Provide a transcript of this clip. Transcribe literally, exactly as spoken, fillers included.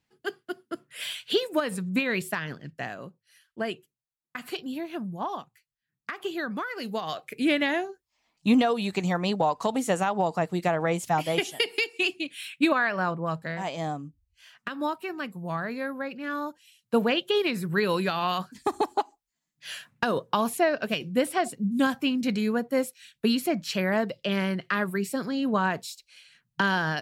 He was very silent, though. Like, I couldn't hear him walk. I could hear Marley walk, you know? You know you can hear me walk. Colby says I walk like we got a raised foundation. You are a loud walker. I am. I'm walking like Wario right now. The weight gain is real, y'all. Oh, also, okay, this has nothing to do with this, but you said Cherub, and I recently watched uh,